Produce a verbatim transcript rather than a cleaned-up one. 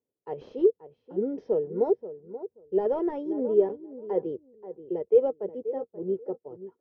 Així, en un sol mot, la dona índia ha dit: la teva petita bonica pota.